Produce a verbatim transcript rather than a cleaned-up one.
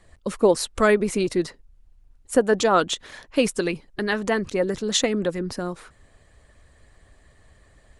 Of course, pray be seated," said the judge, hastily and evidently a little ashamed of himself.